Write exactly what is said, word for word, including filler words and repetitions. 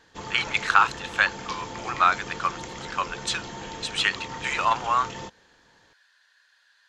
rimelig kraftigt fald på boligmarkedet den kommende, den kommende tid, specielt i de dyre områder.